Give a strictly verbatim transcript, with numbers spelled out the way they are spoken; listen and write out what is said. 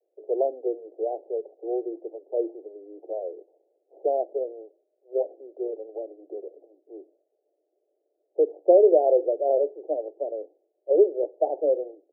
to London, to Essex, to all these different places in the U K, surfing what he did and when he did it. Mm-hmm. So it started out as like, oh, this is kind of a funny, oh, this is a fascinating